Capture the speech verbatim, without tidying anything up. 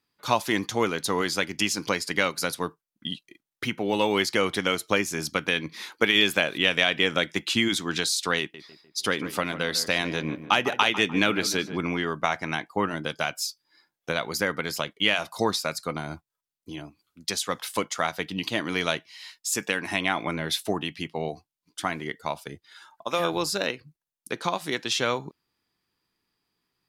coffee and toilets are always like a decent place to go because that's where y- people will always go to those places. But then, but it is that, yeah, the idea of like the queues were just straight, straight in front of their stand. And I, I didn't notice it when we were back in that corner that that's, that that was there. But it's like, yeah, of course that's going to, you know, disrupt foot traffic. And you can't really like sit there and hang out when there's forty people trying to get coffee. Although I will say the coffee at the show,